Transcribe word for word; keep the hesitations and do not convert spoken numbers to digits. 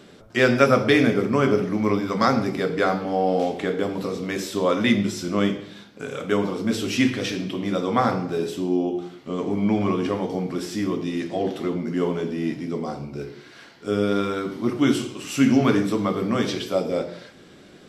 È andata bene per noi per il numero di domande che abbiamo, che abbiamo trasmesso all'I N P S. Noi eh, abbiamo trasmesso circa centomila domande su eh, un numero, diciamo, complessivo di oltre un milione di, di domande. Eh, per cui su, sui numeri, insomma, per noi c'è stata